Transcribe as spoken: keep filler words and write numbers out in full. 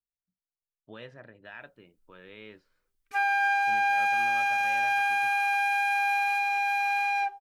puedes arriesgarte, puedes comenzar otra nueva carrera, así que